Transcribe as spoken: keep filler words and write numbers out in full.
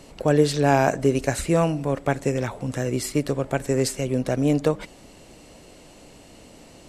cuál es la dedicación por parte de la Junta de Distrito, por parte de este ayuntamiento.